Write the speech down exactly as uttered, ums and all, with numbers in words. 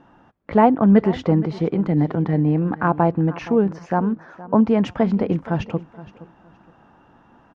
Klein- und mittelständische Internetunternehmen arbeiten mit Schulen zusammen, um die entsprechende Infrastruktur